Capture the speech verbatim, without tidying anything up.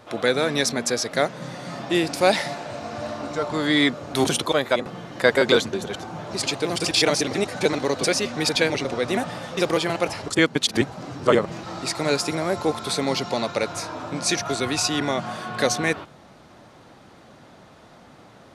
победа. Ние сме ЦСКА и това е. Очаква ви до също Копенхаген. Как гледаш на тази среща? Изключително ще си шираме силен противник, гледаме доброто себе си, мисля, че можем да победиме и да продължим напред. Стигат пет четири, два евро. Искаме да стигнем колкото се може по-напред. Всичко зависи, има късмет.